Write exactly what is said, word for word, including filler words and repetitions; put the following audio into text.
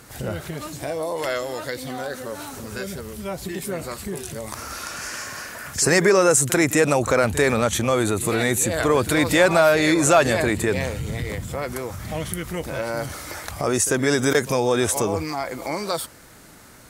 Evo, ovo kaj sam rekao, pišem za skupio. Se nije bilo da su tri tjedna u karantenu, znači novi zatvorenici, prvo tri tjedna i zadnja tri tjedna? Je, je, je, to je bilo. A vi ste bili direktno u odjestu? Onda